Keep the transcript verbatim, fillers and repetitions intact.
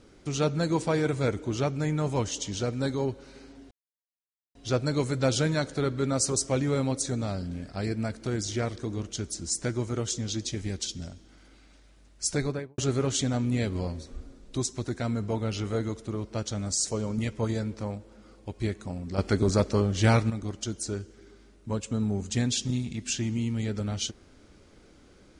Żadnego fajerwerku, żadnej nowości, żadnego, żadnego wydarzenia, które by nas rozpaliło emocjonalnie, a jednak to jest ziarnko gorczycy. Z tego wyrośnie życie wieczne. Z tego, daj Boże, wyrośnie nam niebo. Tu spotykamy Boga żywego, który otacza nas swoją niepojętą opieką. Dlatego za to ziarno gorczycy bądźmy Mu wdzięczni i przyjmijmy je do naszych